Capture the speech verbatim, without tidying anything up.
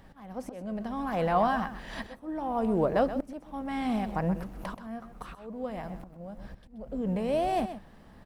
แล้วเขาเสียเงินเป็นเท่าไหร่แล้วอะแล้วเขารออยู่แล้วไม่ใช่พ่อแม่ขวัญเขาด้วยอะขวัญว่าอื่นเด้